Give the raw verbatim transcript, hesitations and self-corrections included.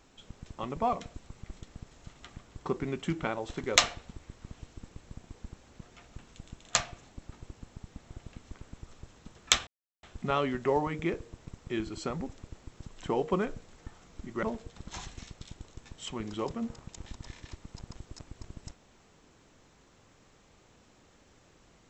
on the bottom, clipping the two panels together. Now your doorway gate is assembled. To open it, you grab it, swings open.